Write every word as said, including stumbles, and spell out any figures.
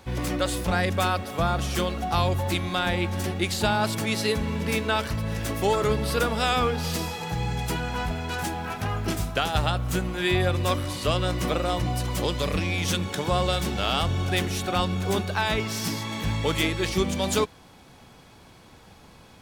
Das Freibad war schon auf im Mai. Ich saß bis in die Nacht vor unserem Haus. Da hatten wir noch Sonnenbrand und Riesenquallen an dem Strand und Eis. Und jeder Schutzmann so